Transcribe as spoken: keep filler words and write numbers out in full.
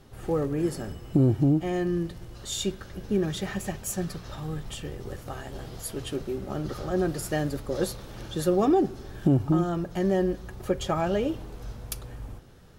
for a reason. Mm-hmm. And she, you know, she has that sense of poetry with violence, which would be wonderful, and understands, of course, she's a woman. Mm-hmm. um, and then for Charlie,